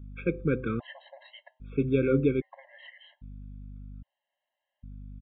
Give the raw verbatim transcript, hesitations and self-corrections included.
Chaque matin, sur son site, ses dialogues avec Confucius.